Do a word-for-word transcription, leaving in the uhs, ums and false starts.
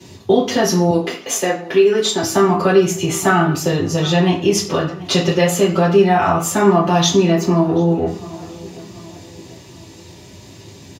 Ultrazvuk se prilično samo koristi sam za, za žene ispod četrdeset godina, ali samo baš mi recimo u